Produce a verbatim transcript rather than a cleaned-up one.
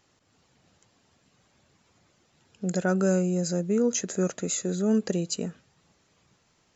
дорогая я забил четвертый сезон третья